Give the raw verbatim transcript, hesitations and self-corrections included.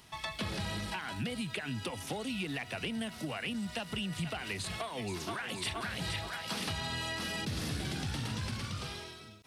American Top cuarenta en la cadena cuarenta principales. All right, right, right.